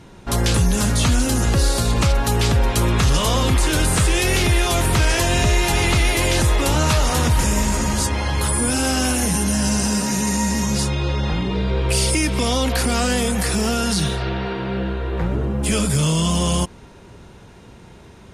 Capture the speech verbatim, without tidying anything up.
You're gone.